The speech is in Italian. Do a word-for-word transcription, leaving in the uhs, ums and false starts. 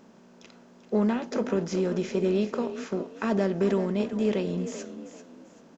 Un altro prozio di Federico fu Adalberone di Reims.